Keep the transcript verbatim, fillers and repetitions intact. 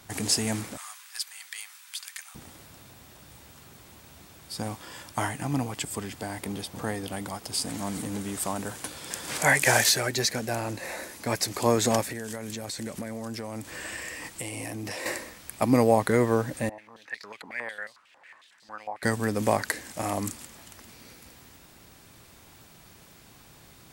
I can see him, um, his main beam sticking up. So, alright, I'm going to watch the footage back and just pray that I got this thing on in the viewfinder. Alright guys, so I just got down, got some clothes off here, got adjusted, got my orange on, and I'm going to walk over and we're going to take a look at my arrow. We're going to walk over to the buck. Um,